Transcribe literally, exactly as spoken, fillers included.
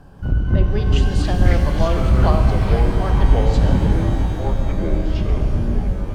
They reached the center of a large plaza where the market was held.